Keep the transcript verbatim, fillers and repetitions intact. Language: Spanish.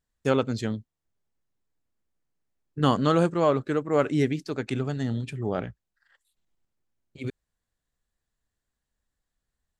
Te llama la atención. No, no los he probado, los quiero probar y he visto que aquí los venden en muchos lugares. Y ve-